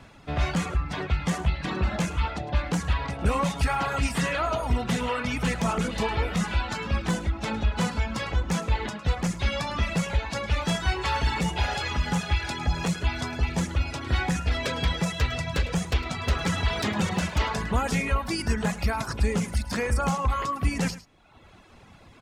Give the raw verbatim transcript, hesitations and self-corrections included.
Nos cœurs lycéens ont été enivrés par le beau. Moi j'ai envie de la carte et du trésor, envie de